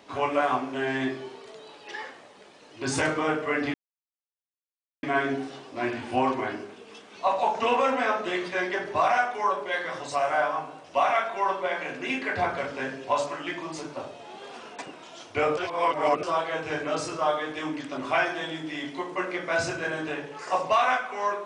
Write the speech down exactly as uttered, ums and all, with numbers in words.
खोला हमने December twenty nine ninety four में। अब अक्टूबर में हम देखते हैं कि बारह करोड़ रुपए का खुसारा है। हम बारह करोड़ रुपए का नहीं इकट्ठा करते, हॉस्पिटल नहीं खुल सकता। डॉक्टर आ गए थे, नर्सेज आ गए थे, उनकी तनख्वाहें देनी थी, इक्विपमेंट के पैसे देने थे। अब बारह करोड़